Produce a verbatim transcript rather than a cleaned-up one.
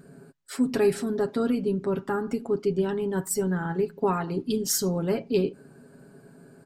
Fu tra i fondatori di importanti quotidiani nazionali quali "Il Sole" e